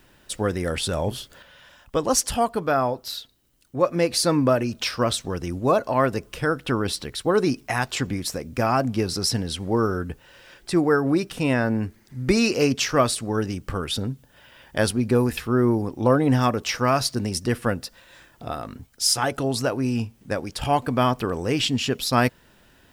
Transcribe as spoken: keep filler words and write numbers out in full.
trustworthy ourselves. But let's talk about what makes somebody trustworthy. What are the characteristics? What are the attributes that God gives us in his word to where we can be a trustworthy person as we go through learning how to trust in these different um, cycles that we that we talk about, the relationship cycle?